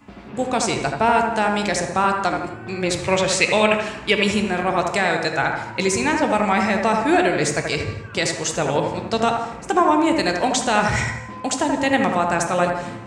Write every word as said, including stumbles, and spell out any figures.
Kuka siitä päättää, mikä se päättämisprosessi on ja mihin ne rahat käytetään. Eli sinänsä varmaan ihan jotain hyödyllistäkin keskustelua, mutta tota, sitä mä vaan mietin, että onko tää, onko tää nyt enemmän vaan tää tällainen